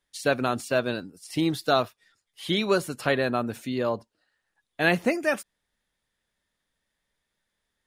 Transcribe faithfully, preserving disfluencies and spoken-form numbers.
seven on seven and the team stuff. He was the tight end on the field. And I think that's